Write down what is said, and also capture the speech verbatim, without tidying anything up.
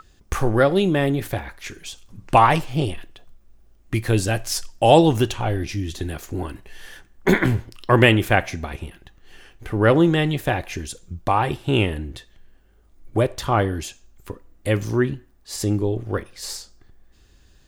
Pirelli manufactures by hand, because that's all of the tires used in F one are manufactured by hand. Pirelli manufactures by hand wet tires for every single race.